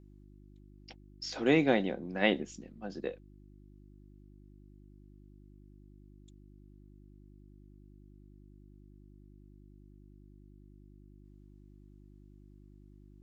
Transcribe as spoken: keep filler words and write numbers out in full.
それ以外にはないですね、マジで。